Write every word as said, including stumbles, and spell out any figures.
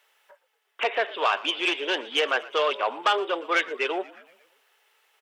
텍사스와 미주리 주는 이에 맞서 연방정부를 상대로